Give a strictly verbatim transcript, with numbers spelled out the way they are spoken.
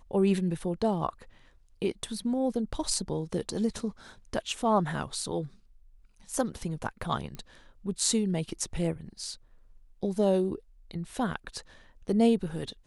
or even before dark, it was more than possible that a little Dutch farmhouse, or something of that kind, would soon make its appearance, although, in fact, the neighbourhood